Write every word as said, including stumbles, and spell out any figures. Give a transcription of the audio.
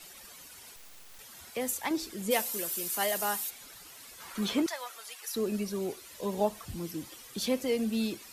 Er ist eigentlich sehr cool auf jeden Fall, aber die Hintergrundmusik ist so irgendwie so Rockmusik. Ich hätte irgendwie